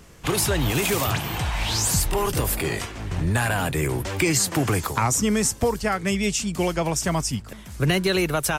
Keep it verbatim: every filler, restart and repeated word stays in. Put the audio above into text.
Bruslení, lyžování, sportovky na rádiu Kiss Publiku. A s nimi sporták největší kolega Vlastě Macík. V neděli dvacátého